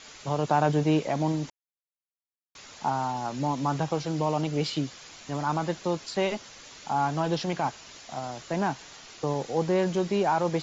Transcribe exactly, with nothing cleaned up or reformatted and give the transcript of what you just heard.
ধরো তারা যদি এমন আহ মাধ্যাকর্ষণ বল অনেক বেশি, যেমন আমাদের তো হচ্ছে আহ নয় দশমিক আট, তাই না? তো ওদের যদি আরো বেশি